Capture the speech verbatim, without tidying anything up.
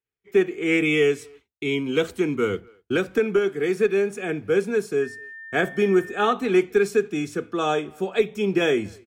areas in Lichtenburg. Lichtenburg residents and businesses have been without electricity supply for eighteen days.